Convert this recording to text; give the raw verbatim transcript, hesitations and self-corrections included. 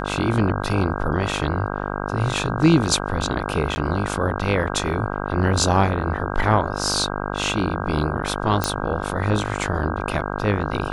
She even obtained permission that he should leave his prison occasionally for a day or two and reside in her palace, she being responsible for his return to captivity.